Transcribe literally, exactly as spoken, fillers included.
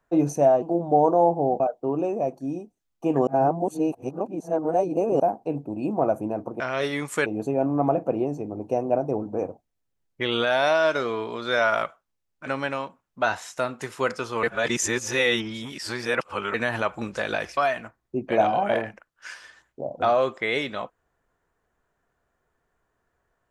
O sea, hay un monos o patoles aquí que nos damos, eh, es lo que quizá no era ir de verdad el turismo a la final, porque Hay un fe- ellos se llevan una mala experiencia y no le quedan ganas de volver. Claro, o sea, fenómeno bastante fuerte sobre París ese y soy cero colorines en la punta del ice. Bueno, Y pero bueno. claro, claro. Ah, ok, no.